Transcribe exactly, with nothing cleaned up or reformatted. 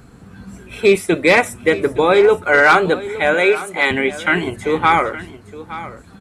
He suggests that the boy look around the palace and return in two hours.